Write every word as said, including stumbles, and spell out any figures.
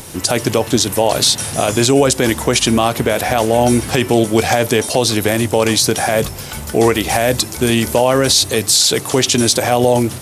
Take the doctor's advice. Uh, there's always been a question mark about how long people would have their positive antibodies that had already had the virus. It's a question as to how long